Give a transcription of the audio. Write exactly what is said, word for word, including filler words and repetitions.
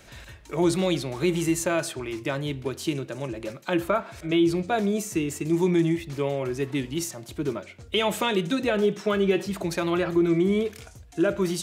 Heureusement, ils ont révisé ça sur les derniers boîtiers, notamment de la gamme Alpha, mais ils n'ont pas mis ces, ces nouveaux menus dans le Z D E dix, c'est un petit peu dommage. Et enfin, les deux derniers points négatifs concernant l'ergonomie, la position